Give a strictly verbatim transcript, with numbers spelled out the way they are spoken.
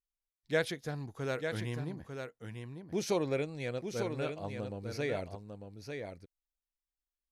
Gerçekten bu kadar Gerçekten önemli bu mi? kadar önemli mi? Bu soruların yanıtlarını bu soruların anlamamıza yardım anlamamıza yardım